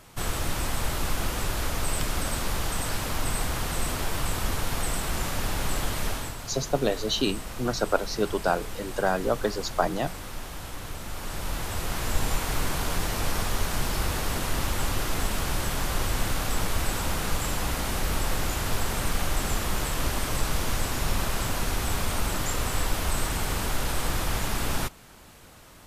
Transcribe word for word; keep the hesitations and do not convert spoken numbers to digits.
S'estableix així una separació total entre allò que és Espanya